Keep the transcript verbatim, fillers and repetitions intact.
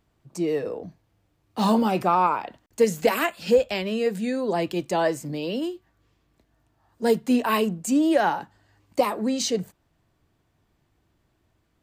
do. Oh my God. Does that hit any of you like it does me? Like the idea that we should